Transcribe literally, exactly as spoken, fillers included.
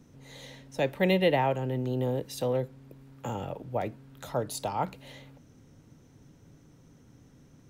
So I printed it out on a Neenah Stoller uh, white cardstock.